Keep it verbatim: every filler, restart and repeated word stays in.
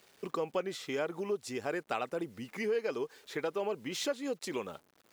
তোর কোম্পানির শেয়ারগুলো যে হারে তাড়াতাড়ি বিক্রি হয়ে গেল সেটা তো আমার বিশ্বাসই হচ্ছিল না।